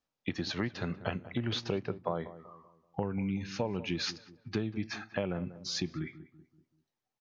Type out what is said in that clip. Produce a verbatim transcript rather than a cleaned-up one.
It is written and illustrated by ornithologist David Allen Sibley.